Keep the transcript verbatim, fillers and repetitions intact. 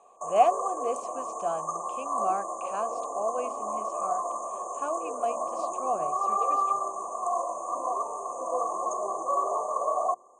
Then when this was done, King Mark cast always in his heart how he might destroy Sir Tristram.